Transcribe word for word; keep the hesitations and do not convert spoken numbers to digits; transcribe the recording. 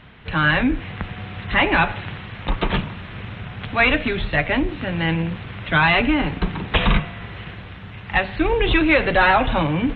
Time. Hang up. Wait a few seconds and then try again. As soon as you hear the dial tone,